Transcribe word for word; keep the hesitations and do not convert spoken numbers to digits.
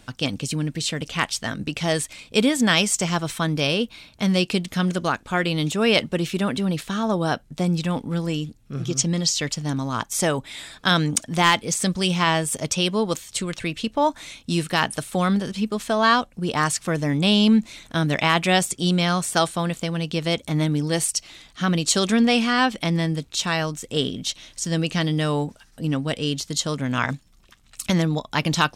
in because you want to be sure to catch them, because it is nice to have a fun day and they could come to the block party and enjoy it. But if you don't do any follow-up, then you don't really mm-hmm. get to minister to them a lot. So um, that is simply has a table with two or three people. You've got the form that the people fill out. We ask for their name, um, their address, email, cell phone if they want to give it. And then we list how many children they have and then the child's age. So then we kind of know, you know, what age the children are. And then we'll, I can talk